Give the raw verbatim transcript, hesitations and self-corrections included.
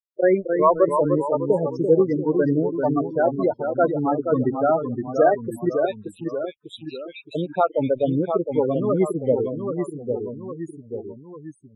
ರಾಬರ್ಟ್ಸನ್ನು ಪತ್ತೆ ಹಚ್ಚಿದರು ಎಂಬುದನ್ನು ತಮ್ಮ ಖ್ಯಾತಿಯ ಹಕ್ಕಾಗಿ ಮಾಡಿಕೊಂಡಿದ್ದ ಜಾಕ್ ತನಿಖಾ ತಂಡದ ನೇತೃತ್ವವನ್ನು ವಹಿಸಿದ್ದರು.